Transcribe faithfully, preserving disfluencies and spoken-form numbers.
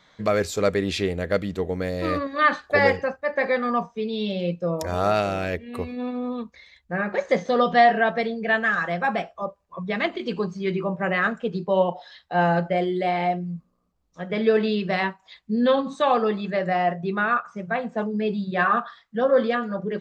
Va verso la pericena, capito come... Mm, aspetta, come... aspetta che non ho finito. Ah, ecco. Mm, ma questo è solo per, per ingranare. Vabbè, ov- ovviamente ti consiglio di comprare anche tipo eh, delle, delle olive, non solo olive verdi, ma se vai in salumeria, loro li hanno pure